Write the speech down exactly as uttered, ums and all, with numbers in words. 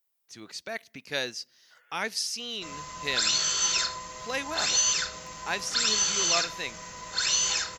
to expect, because I've seen him play well. I've seen him do a lot of things.